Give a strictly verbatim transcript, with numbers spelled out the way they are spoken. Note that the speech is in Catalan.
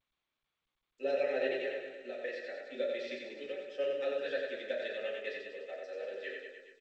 La ramaderia, la pesca i la piscicultura són altres activitats econòmiques importants a la regió.